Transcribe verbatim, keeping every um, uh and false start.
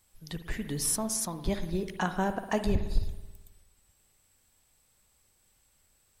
de plus de cinq cents guerriers arabes aguerris.